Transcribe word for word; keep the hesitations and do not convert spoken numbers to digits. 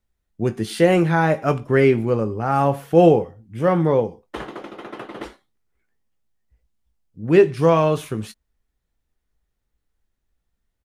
what the Shanghai upgrade will allow for. Drum roll. Withdrawals from